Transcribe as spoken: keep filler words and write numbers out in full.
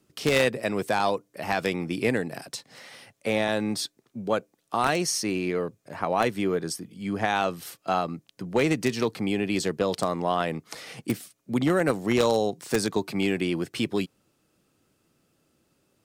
kid and without having the internet. And what I see, or how I view it, is that you have um, the way that digital communities are built online. If when you're in a real physical community with people